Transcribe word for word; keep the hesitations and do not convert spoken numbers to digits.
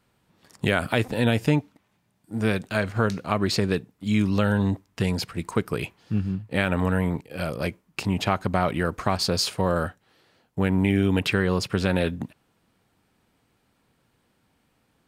Yeah, I th- and I think that I've heard Aubrey say that you learn things pretty quickly. Mm-hmm. And I'm wondering, uh, like, can you talk about your process for when new material is presented?